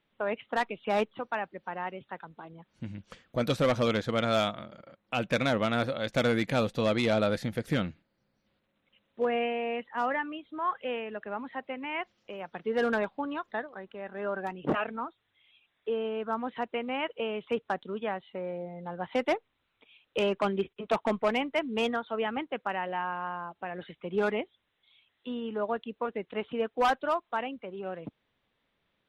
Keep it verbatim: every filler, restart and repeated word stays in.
extra que se ha hecho para preparar esta campaña. ¿Cuántos trabajadores se van a alternar? ¿Van a estar dedicados todavía a la desinfección? Pues ahora mismo eh, lo que vamos a tener, eh, a partir del uno de junio, claro, hay que reorganizarnos, eh, vamos a tener eh, seis patrullas eh, en Albacete, eh, con distintos componentes, menos obviamente para, la, para los exteriores, y luego equipos de tres y de cuatro para interiores.